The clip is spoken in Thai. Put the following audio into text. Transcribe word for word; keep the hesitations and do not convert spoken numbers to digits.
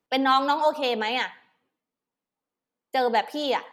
เป็นน้องน้องโอเคไหมอ่ะเจอแบบพี่อ่ะ